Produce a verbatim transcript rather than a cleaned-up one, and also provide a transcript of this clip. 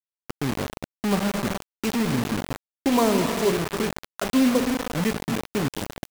ꯃꯍꯥꯛꯅ ꯏꯔꯣꯏꯅꯤꯡꯗꯨꯅ ꯍꯨꯃꯥꯡ ꯄꯣꯔꯟ ꯐꯨꯔꯤꯠ ꯑꯗꯨꯃꯛ ꯂꯤꯠꯇꯨꯅ ꯇꯨꯝꯈꯤ꯫